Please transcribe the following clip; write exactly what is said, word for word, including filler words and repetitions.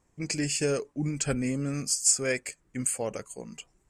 eigentliche Unternehmenszweck im Vordergrund.